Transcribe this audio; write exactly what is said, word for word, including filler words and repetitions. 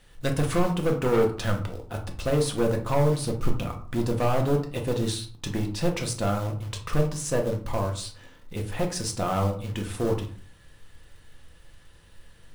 Let the front of a Doric temple, at the place where the columns are put up, be divided, if it is to be tetrastyle, into twenty-seven parts, if hexastyle, into forty.